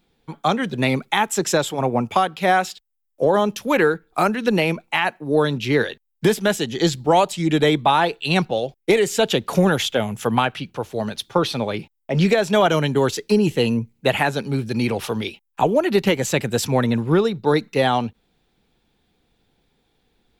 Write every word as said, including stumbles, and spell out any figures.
under the name at Success one oh one Podcast or on Twitter under the name at Warren Jarrett. This message is brought to you today by Ample. It is such a cornerstone for my peak performance personally. And you guys know I don't endorse anything that hasn't moved the needle for me. I wanted to take a second this morning and really break down